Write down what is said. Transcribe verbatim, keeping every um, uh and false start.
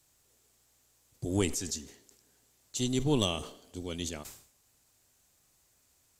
不为自己。进一步呢，如果你想